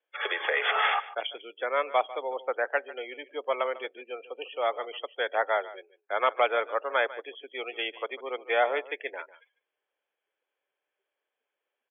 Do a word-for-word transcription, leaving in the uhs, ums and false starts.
রাষ্ট্রদূত জানান, বাস্তব অবস্থা দেখার জন্য ইউরোপীয় পার্লামেন্টের দুইজন সদস্য আগামী সপ্তাহে ঢাকা আসবেন। রানা প্লাজার ঘটনায় প্রতিশ্রুতি অনুযায়ী ক্ষতিপূরণ দেওয়া হয়েছে কিনা